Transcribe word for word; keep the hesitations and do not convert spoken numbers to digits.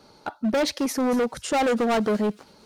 باش كيسولوك tu as le droit de répondre